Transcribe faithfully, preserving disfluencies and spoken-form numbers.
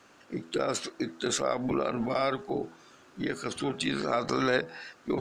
इक्तिसाबुल अनवार को ये खसूसी हासिल है कि